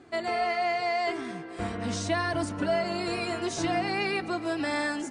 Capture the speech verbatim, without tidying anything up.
Shadows play in the shape of a man's